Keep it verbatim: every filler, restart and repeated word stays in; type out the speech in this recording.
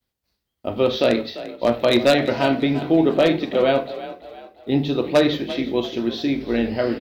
And verse eight, by faith Abraham, being called away to go out into the place which he was to receive for an inheritance,